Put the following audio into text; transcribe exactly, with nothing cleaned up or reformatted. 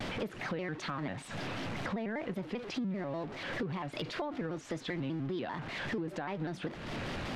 is Claire Thomas. Claire is a fifteen-year-old who has a twelve-year-old sister named Leah, who was diagnosed with